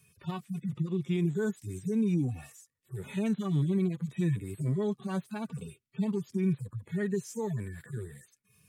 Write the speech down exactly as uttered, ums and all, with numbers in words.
top-fifty public universities in the U S for hands-on learning opportunities and world-class faculty. Campbell students are prepared to soar in their careers.